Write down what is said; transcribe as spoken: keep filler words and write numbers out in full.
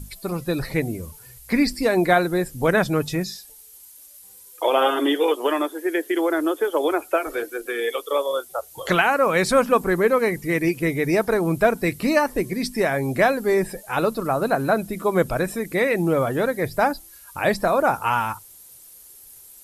Monstruos del genio. Cristian Gálvez, buenas noches. Hola amigos, bueno, no sé si decir buenas noches o buenas tardes desde el otro lado del charco. Claro, eso es lo primero que, que, que quería preguntarte. ¿Qué hace Cristian Gálvez al otro lado del Atlántico? Me parece que en Nueva York estás a esta hora. A...